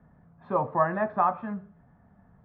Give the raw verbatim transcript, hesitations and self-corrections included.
So for our next option,